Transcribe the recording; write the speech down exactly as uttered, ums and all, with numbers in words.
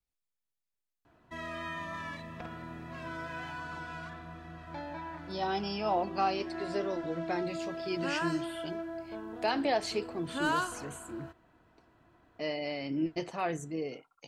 Yani yok, gayet güzel olur. Bence çok iyi düşünmüşsün. Ben biraz şey konusunda stresliyim. Ee, ne tarz bir